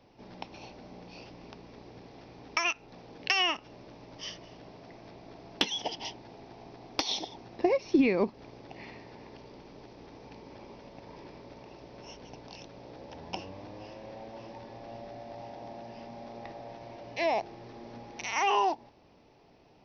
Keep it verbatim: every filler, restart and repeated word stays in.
Bless you.